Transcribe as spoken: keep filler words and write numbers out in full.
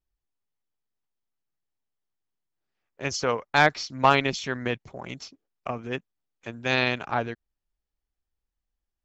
And so x minus your midpoint of it, and then either